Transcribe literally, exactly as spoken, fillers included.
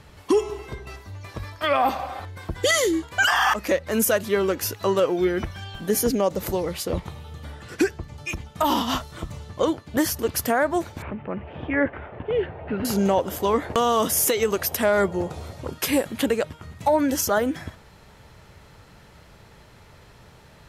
Okay, inside here looks a little weird. This is not the floor, so. Oh, this looks terrible. Jump on here. This is not the floor. Oh, city looks terrible. Okay, I'm trying to get on the sign.